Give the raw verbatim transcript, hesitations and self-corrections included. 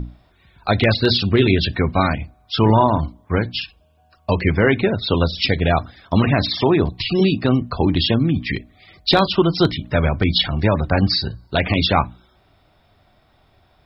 I guess this really is a goodbye. So long, Rich. Okay, very good. So let's check it out. 我们看所有听力跟口语的一些秘诀，加粗的字体代表被强调的单词。来看一下